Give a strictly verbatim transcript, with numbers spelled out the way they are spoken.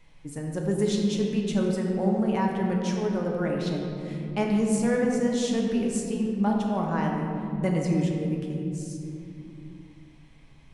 Since a position should be chosen only after mature deliberation, and his services should be esteemed much more highly than is usually the case.